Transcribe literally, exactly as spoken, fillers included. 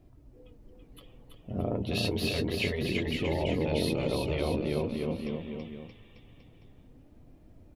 Uh, just some circuitry to control this audio.